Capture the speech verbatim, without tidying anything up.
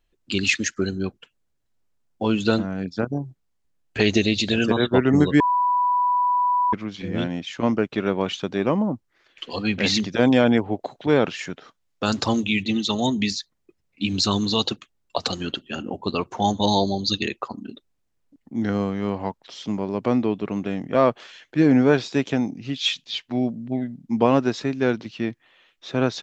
gelişmiş bölüm yoktu. O yüzden Ha, zaten P D R'cilere nasıl F R bölümü bakıyorlar? bir Ruzi Evet. yani şu an belki revaçta değil ama Abi bizim eskiden yani hukukla yarışıyordu. ben tam girdiğim zaman biz imzamızı atıp atanıyorduk yani. O kadar puan falan almamıza gerek kalmıyordu. Yo yo haklısın valla ben de o durumdayım. Ya bir de üniversiteyken hiç, hiç bu bu bana deseydilerdi ki Serhat